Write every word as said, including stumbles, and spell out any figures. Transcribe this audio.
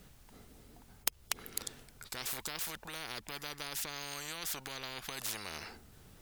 Kafukafu kple akpedada sɔŋ yɔ subɔlawo ƒe dzime.